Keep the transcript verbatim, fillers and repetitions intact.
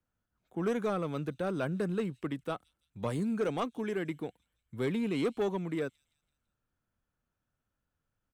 குளிர்காலம் வந்துட்டா லண்டன்ல இப்படித்தான், பயங்கரமா குளிர் அடிக்கும், வெளியிலயே போக முடியாது.